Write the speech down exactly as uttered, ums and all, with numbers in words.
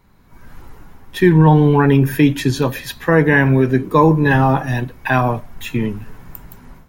Two long-running features of his program were "The Golden Hour" and "Our Tune".